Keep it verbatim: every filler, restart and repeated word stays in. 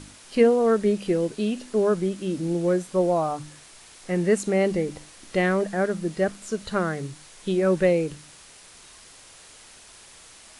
Kill or be killed, eat or be eaten was the law, and this mandate, down out of the depths of time, he obeyed.